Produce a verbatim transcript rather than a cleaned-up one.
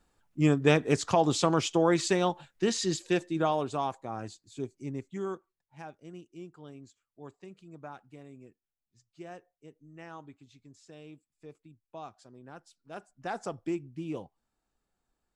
you know, that it's called a summer story sale. This is fifty dollars off, guys. So if, and if you have any inklings or thinking about getting it, get it now because you can save fifty bucks. I mean, that's, that's, that's a big deal.